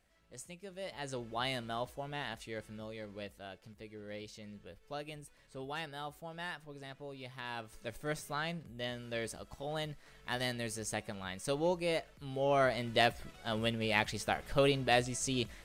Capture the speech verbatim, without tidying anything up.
Just think of it as a Y M L format if you're familiar with uh, configurations with plugins. So Y M L format, for example, you have the first line, then there's a colon, and then there's the second line. So we'll get more in depth uh, when we actually start coding, but as you see,